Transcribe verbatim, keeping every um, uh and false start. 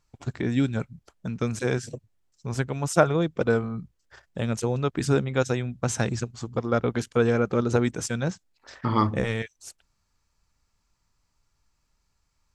que es Junior. Entonces, no sé cómo salgo y para... En el segundo piso de mi casa hay un pasadizo súper largo que es para llegar a todas las habitaciones. Ajá. Eh,